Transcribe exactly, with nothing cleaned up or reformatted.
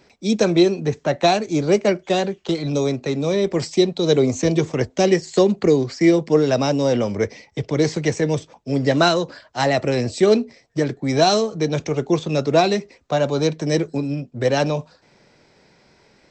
Y también destacar y recalcar que el noventa y nueve por ciento de los incendios forestales son producidos por la mano del hombre. Es por eso que hacemos un llamado a la prevención y al cuidado de nuestros recursos naturales para poder tener un verano